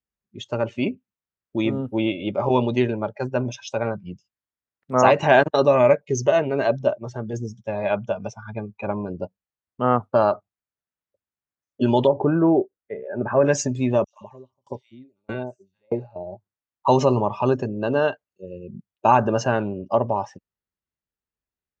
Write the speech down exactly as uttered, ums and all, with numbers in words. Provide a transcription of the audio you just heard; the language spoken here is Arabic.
يشتغل فيه ويب إمم. ويبقى هو مدير المركز ده، مش هاشتغل أنا بإيدي. آه. ساعتها أنا أقدر أركّز بقى إن أنا أبدأ مثلًا الbusiness بتاعي، أبدأ مثلًا حاجة من الكلام من ده. آه. ف الموضوع كلّه آآ أنا باحاول أرسم فيه بقى، باحاول أفكّر فيه إن أنا إزاي ه هاوصل لمرحلة إن أنا آآ بعد مثلًا أربع سنين